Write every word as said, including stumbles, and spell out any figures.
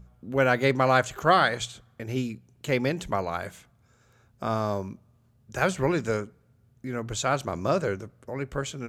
when I gave my life to Christ and he came into my life, um, that was really the, you know, besides my mother, the only person